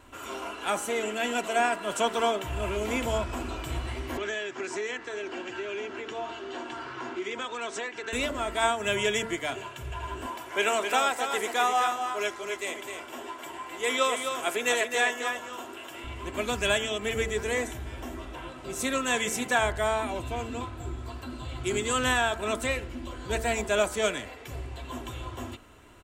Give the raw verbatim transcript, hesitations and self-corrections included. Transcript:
Hace un año atrás nosotros nos reunimos con el presidente del Comité Olímpico y dimos a conocer que teníamos acá una vía olímpica, pero no estaba certificada por el comité. Y ellos, a fines de este año, de, perdón, del año dos mil veintitrés, hicieron una visita acá a Osorno y vinieron a conocer nuestras instalaciones.